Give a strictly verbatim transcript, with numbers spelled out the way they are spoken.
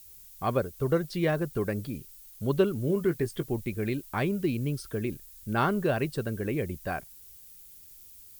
அவர் தொடர்ச்சியாகத் தொடங்கி முதல் மூன்று டெஸ்ட் போட்டிகளில் ஐந்து இன்னிங்ஸ்களில் நான்கு அரைசதங்களை அடித்தார்.